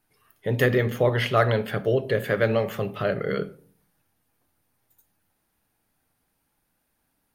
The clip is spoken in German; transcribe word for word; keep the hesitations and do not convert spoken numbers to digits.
Hinter dem vorgeschlagenen Verbot der Verwendung von Palmöl.